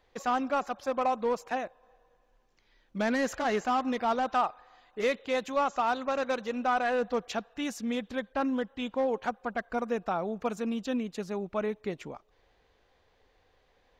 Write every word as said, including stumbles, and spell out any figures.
किसान का सबसे बड़ा दोस्त है। मैंने इसका हिसाब निकाला था, एक केचुआ साल भर अगर जिंदा रहे तो छत्तीस मीट्रिक टन मिट्टी को उठक पटक कर देता है, ऊपर से नीचे नीचे से ऊपर एक केचुआ।